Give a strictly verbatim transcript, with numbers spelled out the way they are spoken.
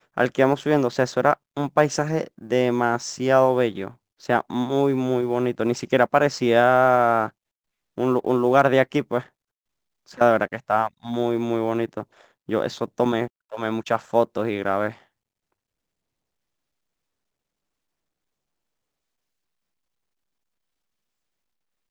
al que íbamos subiendo. O sea, eso era un paisaje demasiado bello. O sea, muy, muy bonito. Ni siquiera parecía un, lu- un lugar de aquí, pues. O sea, de verdad que estaba muy, muy bonito. Yo eso tomé, tomé muchas fotos y grabé.